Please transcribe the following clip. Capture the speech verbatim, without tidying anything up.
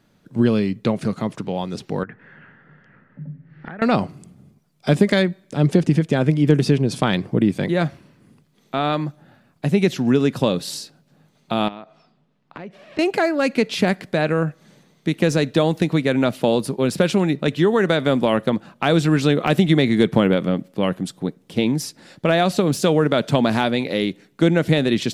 really don't feel comfortable on this board. I don't know. I think I, I'm fifty-fifty. I think either decision is fine. What do you think? Yeah. Um, I think it's really close. Uh, I think I like a check better because I don't think we get enough folds, especially when you, like you're worried about Van Blarcom. I was originally, I think you make a good point about Van Blarcom's kings, but I also am still worried about Toma having a good enough hand that he's just